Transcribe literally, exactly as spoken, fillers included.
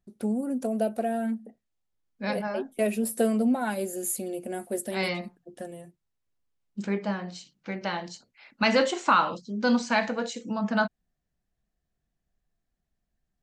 futuro, então dá pra é, ir Aham. se ajustando mais, assim, né? Que não é uma coisa tão É, imediata, né? verdade, verdade. Mas eu te falo, tudo dando certo, eu vou te mantendo